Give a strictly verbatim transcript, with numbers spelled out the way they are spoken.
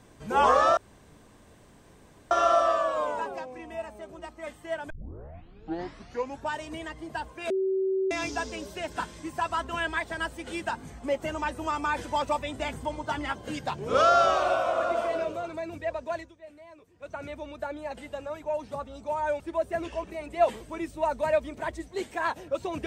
Não! Vai ter a primeira, a segunda, a terceira, meu... Porque eu não parei nem na quinta-feira. Ainda tem sexta e sabadão é marcha na seguida. Metendo mais uma marcha igual Jovem Dex, vou mudar minha vida. Pode ser, meu mano, mas não beba gole do veneno. Eu também vou mudar minha vida, não igual o jovem, igual a Iron. Se você não compreendeu, por isso agora eu vim pra te explicar. Eu sou um